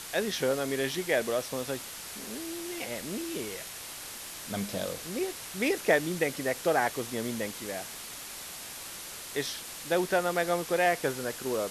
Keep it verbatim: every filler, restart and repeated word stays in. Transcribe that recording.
Ez is olyan, amire zsigerből azt mondod, hogy ne, miért? Nem kell. Miért, miért kell mindenkinek találkoznia mindenkivel? És de utána meg, amikor elkezdenek róla